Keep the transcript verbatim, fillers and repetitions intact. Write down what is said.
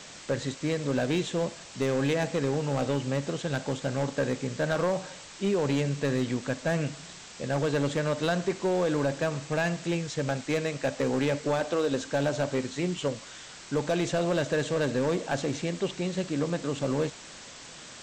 persistiendo el aviso de oleaje de uno a dos metros en la costa norte de Quintana Roo y oriente de Yucatán. En aguas del Océano Atlántico, el huracán Franklin se mantiene en categoría cuatro de la escala Saffir-Simpson, localizado a las tres horas de hoy a seiscientos quince kilómetros al oeste